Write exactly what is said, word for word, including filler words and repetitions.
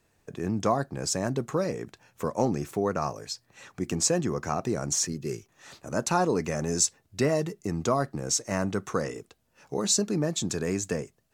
in darkness and depraved for only four dollars. We can send you a copy on C D. Now that title again is Dead in Darkness and Depraved, or simply mention today's date.